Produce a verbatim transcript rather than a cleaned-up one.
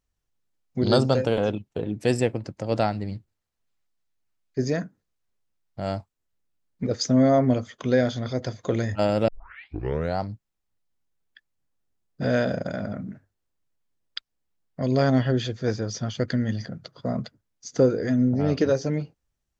بالنسبة انت والإنتاج. الف- الفيزياء كنت بتاخدها عند مين؟ فيزياء. اه. ده في ثانوية عامة ولا في الكلية؟ عشان أخدتها في الكلية. آه لا يا عم. آه والله أنا ما بحبش الفيزياء، بس أنا مش فاكر مين اللي كانت بتاخدها عنده. استاذ يعني اديني آه. كده أسامي.